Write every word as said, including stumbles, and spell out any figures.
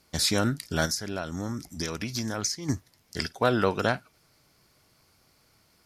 A continuación lanza el álbum "The Original Sin", el cual logra